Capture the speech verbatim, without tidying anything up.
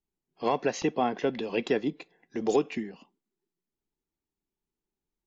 Remplacé par un club de Reykjavik, le Brottur.